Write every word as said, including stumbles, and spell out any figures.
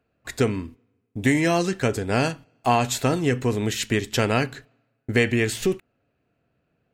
Baktım, dünyalı kadına ağaçtan yapılmış bir çanak ve bir su